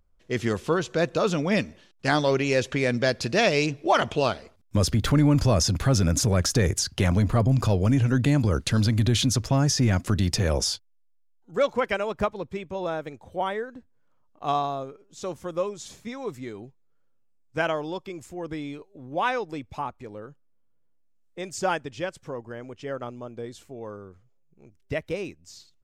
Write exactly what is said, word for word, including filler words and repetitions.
If your first bet doesn't win, download E S P N Bet today. What a play. Must be twenty-one plus and present in select states. Gambling problem? Call one eight hundred gambler. Terms and conditions apply. See app for details. Real quick, I know a couple of people have inquired. Uh, so for those few of you that are looking for the wildly popular Inside the Jets program, which aired on Mondays for decades,